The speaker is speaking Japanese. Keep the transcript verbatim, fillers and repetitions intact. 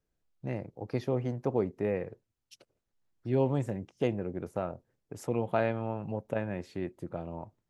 ね、お化粧品とこいて、美容部員さんに聞きゃいいんだろうけどさ、そのお金ももったいないし、っていうか、あの、